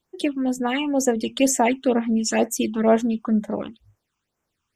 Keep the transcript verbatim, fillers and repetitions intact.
Ми знаємо завдяки сайту організації «Дорожній контроль».